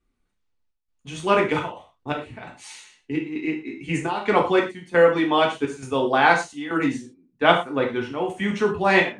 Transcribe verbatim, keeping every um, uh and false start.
just let it go. Like, it, it, it, he's not going to play too terribly much. This is the last year. He's definitely like, there's no future plan.